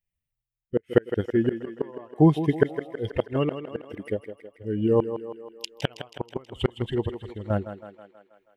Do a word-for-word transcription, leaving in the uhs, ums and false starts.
Perfecto, sí, yo toco acústica, española o eléctrica. Pero yo, bueno, soy músico profesional.